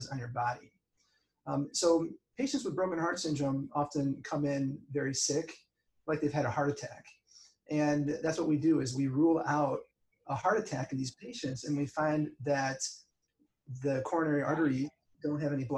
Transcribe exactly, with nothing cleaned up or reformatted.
on your body. Um, so patients with broken heart syndrome often come in very sick, like they've had a heart attack. And that's what we do, is we rule out a heart attack in these patients, and we find that the coronary artery don't have any blockage.